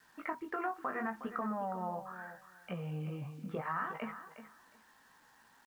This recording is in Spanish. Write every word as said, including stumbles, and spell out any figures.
el capítulo fueron así como, eh, ya, es, es